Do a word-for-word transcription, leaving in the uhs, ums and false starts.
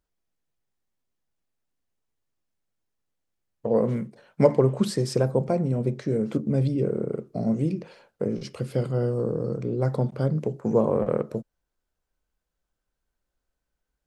Alors, euh, moi, pour le coup, c'est c'est la campagne. Ayant vécu euh, toute ma vie euh, en ville, euh, je préfère euh, la campagne pour pouvoir, euh, pour